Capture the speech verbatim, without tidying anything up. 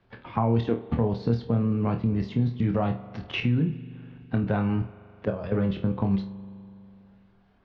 How is your process when writing these tunes? Do you write the tune and then the arrangement comes